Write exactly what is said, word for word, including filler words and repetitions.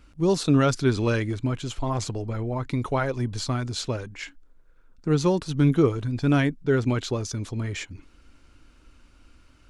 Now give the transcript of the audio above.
Wilson rested his leg as much as possible by walking quietly beside the sledge. The result has been good, and tonight there is much less inflammation.